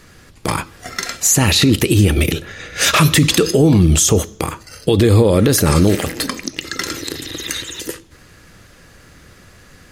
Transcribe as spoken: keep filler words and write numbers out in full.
Särskilt Emil. Han tyckte om soppa och det hördes när han åt.